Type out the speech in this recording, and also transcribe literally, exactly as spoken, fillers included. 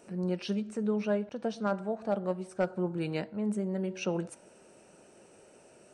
w Niedrzwicy Dużej, czy też na dwóch targowiskach w Lublinie, między innymi przy ulicy